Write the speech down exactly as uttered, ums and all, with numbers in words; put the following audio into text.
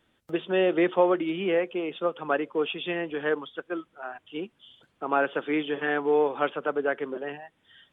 अब इसमें way forward यही है कि इस वक्त हमारी कोशिशें जो है मुस्तकिल थी। हमारे सफ़ीर जो हैं वो हर सतह पे जाके मिले हैं,